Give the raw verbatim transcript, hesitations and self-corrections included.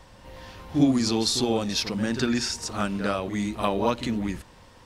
who is also an instrumentalist, and uh, we are working with